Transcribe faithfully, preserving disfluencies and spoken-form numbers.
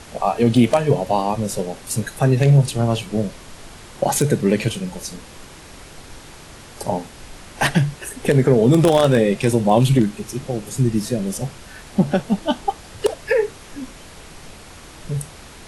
아 여기 빨리 와봐 하면서 막 무슨 급한 일 생긴 것처럼 해가지고 왔을 때 놀래켜주는 거지. 어. 걔는 그럼 오는 동안에 계속 마음 졸이고 있겠지. 어 무슨 일이지 하면서.